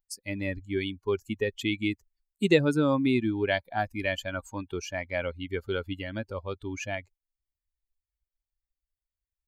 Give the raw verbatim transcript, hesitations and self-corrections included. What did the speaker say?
az energiaimport kitettségét, idehaza a mérőórák átírásának fontosságára hívja fel a figyelmet a hatóság.